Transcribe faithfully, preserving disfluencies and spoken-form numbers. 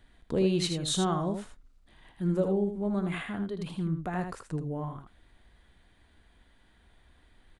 Please yourself." And the old woman handed him back the wine.